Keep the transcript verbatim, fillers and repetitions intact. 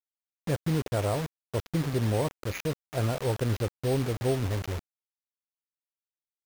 Er findet heraus, dass hinter dem Mord der Chef einer Organisation der Drogenhändler